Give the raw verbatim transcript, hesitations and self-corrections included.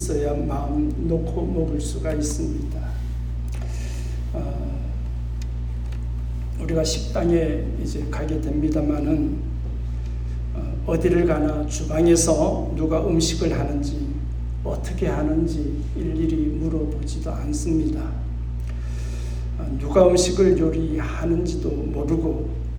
있어야 마음 놓고 먹을 수가 있습니다. 어, 우리가 식당에 이제 가게 됩니다만은 어, 어디를 가나 주방에서 누가 음식을 하는지 어떻게 하는지 일일이 물어보지도 않습니다. 어, 누가 음식을 요리하는지도 모르고